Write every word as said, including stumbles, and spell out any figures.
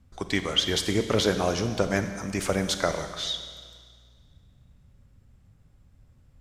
executives i estigué present a l'Ajuntament amb diferents càrrecs.